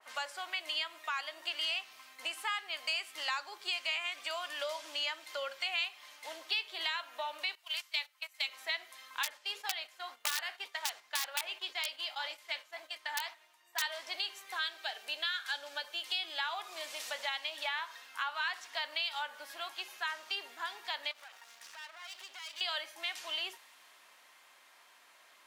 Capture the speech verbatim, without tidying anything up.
बसों में नियम पालन के लिए दिशा निर्देश लागू किए गए हैं। जो लोग नियम तोड़ते हैं उनके खिलाफ बॉम्बे पुलिस एक्ट के सेक्शन अड़तीस और एक सौ बारह के तहत कार्रवाई की जाएगी और इस सेक्शन के तहत सार्वजनिक स्थान पर बिना अनुमति के लाउड म्यूजिक बजाने या आवाज करने और दूसरों की शांति भंग करने पर कार्रवाई की जाएगी और इसमें पुलिस